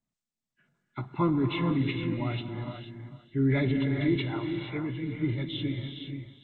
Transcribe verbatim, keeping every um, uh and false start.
Upon returning to the wise man, he related in detail everything he had seen.